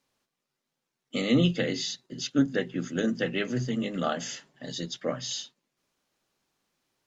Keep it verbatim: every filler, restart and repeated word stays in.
In any case, it's good that you've learnt that everything in life has its price.